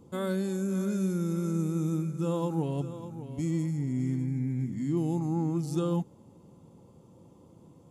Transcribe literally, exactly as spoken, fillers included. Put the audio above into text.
عند ربهم يرزقون